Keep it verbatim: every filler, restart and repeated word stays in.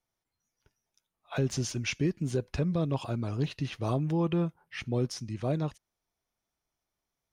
Als es im späten September noch einmal richtig warm wurde, schmolzen die Weihnachts-